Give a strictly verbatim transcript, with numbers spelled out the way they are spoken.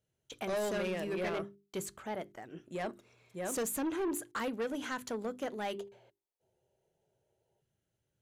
And oh, so man, you're yeah. going to discredit them. Yep. Yep. So sometimes I really have to look at, like,